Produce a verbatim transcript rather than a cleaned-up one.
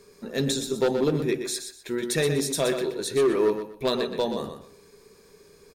enters the Bombolympics to retain his title as hero of Planet Bomber.